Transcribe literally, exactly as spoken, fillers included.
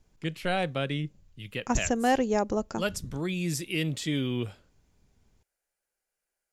Good try, buddy. You get pets. эй эс эм эр яблоко. Let's breeze into